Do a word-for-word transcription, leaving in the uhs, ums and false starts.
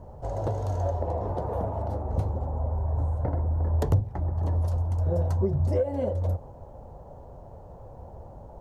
We did it!